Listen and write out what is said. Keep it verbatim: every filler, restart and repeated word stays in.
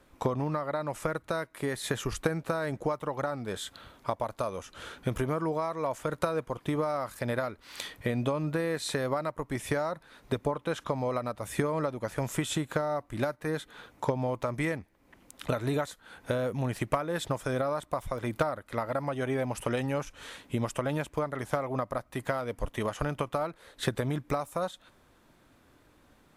con una gran oferta que se sustenta en cuatro grandes apartados. En primer lugar, la oferta deportiva general, en donde se van a propiciar deportes como la natación, la educación física, pilates, como también las ligas eh, municipales no federadas, para facilitar que la gran mayoría de mostoleños y mostoleñas puedan realizar alguna práctica deportiva. Son en total siete mil plazas